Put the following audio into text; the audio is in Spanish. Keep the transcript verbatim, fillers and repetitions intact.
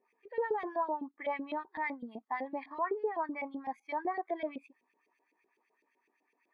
Este título ganó un premio Annie al mejor guion de animación de la televisión.